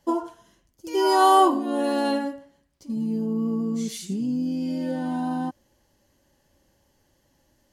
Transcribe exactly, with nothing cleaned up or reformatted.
Tiawe, Tiushia.